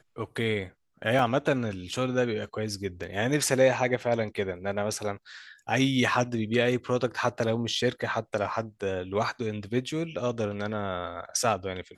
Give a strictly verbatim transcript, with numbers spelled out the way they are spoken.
اوكي. ايوه، عامة الشغل ده بيبقى كويس جدا، يعني نفسي الاقي حاجة فعلا كده، ان انا مثلا اي حد بيبيع اي برودكت، حتى لو مش شركة، حتى لو حد لوحده individual، اقدر ان انا اساعده يعني في